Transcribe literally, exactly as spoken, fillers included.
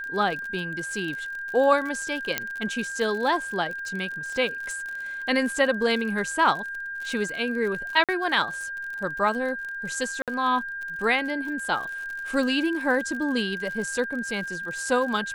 like being deceived or mistaken, and she still less liked to make mistakes. And instead of blaming herself, she was angry with everyone else, her brother, her sister-in-law, Brandon himself, for leading her to believe that his circumstances were so much